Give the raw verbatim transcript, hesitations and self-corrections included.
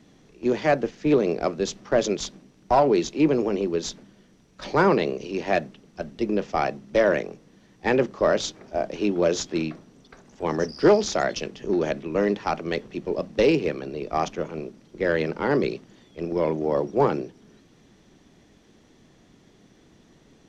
you had the feeling of this presence always, even when he was clowning, he had a dignified bearing. And of course, uh, he was the former drill sergeant who had learned how to make people obey him in the Austro-Hungarian army in World War One.